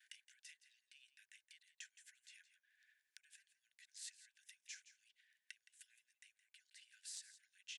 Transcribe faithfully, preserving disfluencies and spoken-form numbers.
They pretended indeed that they did it to affront him, but if anyone consider the thing truly, they will find that they were guilty of sacrilege